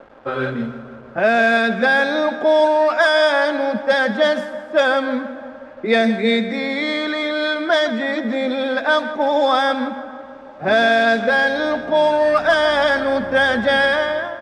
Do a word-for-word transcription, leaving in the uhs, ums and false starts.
هذا القرآن تجسم يهدي للمجد الأقوم. هذا القرآن تجسم